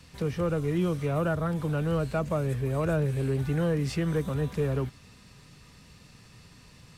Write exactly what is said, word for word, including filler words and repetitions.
Yo ahora que digo que ahora arranca una nueva etapa desde ahora, desde el veintinueve de diciembre con este aeropuerto.